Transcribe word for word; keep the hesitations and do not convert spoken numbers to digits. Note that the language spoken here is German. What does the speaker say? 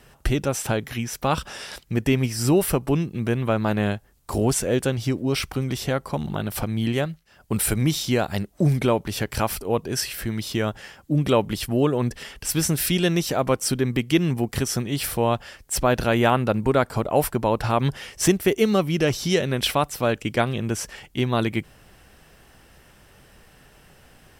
Peterstal-Griesbach, mit dem ich so verbunden bin, weil meine Großeltern hier ursprünglich herkommen, meine Familie. Und für mich hier ein unglaublicher Kraftort ist. Ich fühle mich hier unglaublich wohl und das wissen viele nicht, aber zu dem Beginn, wo Chris und ich vor zwei, drei Jahren dann Budakaut aufgebaut haben, sind wir immer wieder hier in den Schwarzwald gegangen, in das ehemalige